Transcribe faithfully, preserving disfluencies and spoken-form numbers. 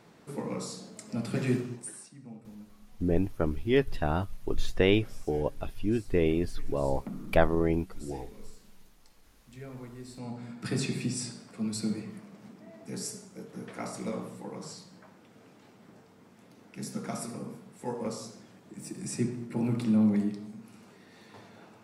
for us. Notre Dieu est si bon pour nous. Men from Hirta would stay for a few days while gathering wool. Dieu a envoyé son précieux fils pour nous sauver. There's God's love for us. It's the God's love for us. C'est pour nous qu'il l'a envoyé.